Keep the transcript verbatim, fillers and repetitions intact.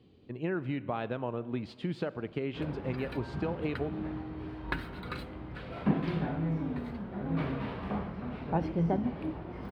and interviewed by them on at least two separate occasions, and yet was still able. Acho que